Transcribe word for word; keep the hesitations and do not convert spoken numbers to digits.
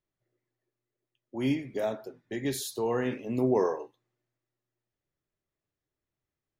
We've got the biggest story in the world.